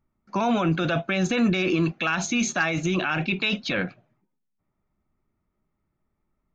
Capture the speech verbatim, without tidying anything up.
common to the present day in classicizing architecture.